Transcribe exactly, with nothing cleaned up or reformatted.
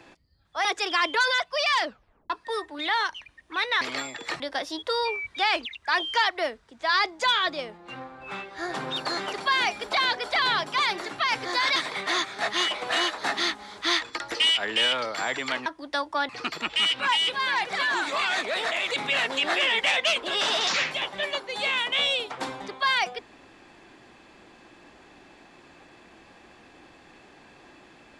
Oi, nak cari gaduh dengan aku ya? Apa pula? Mana dia kat situ? Geng, tangkap dia. Kita ajar dia. Cepat, kejar, kejar. Geng, cepat, kejar dia. Hello, ada mana? Aku tahu kau. Cepat, cepat, cepat. Eh, dipil, dipil. Kejar dulu tu ya ni. Cepat.